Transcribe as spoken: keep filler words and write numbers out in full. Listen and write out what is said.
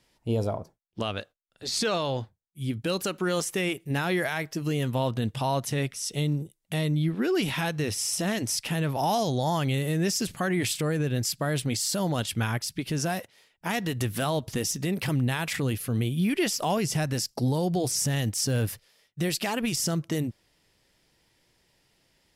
years old. Love it. So you've built up real estate. Now you're actively involved in politics, and and you really had this sense kind of all along. And this is part of your story that inspires me so much, Max, because I, I had to develop this. It didn't come naturally for me. You just always had this global sense of there's got to be something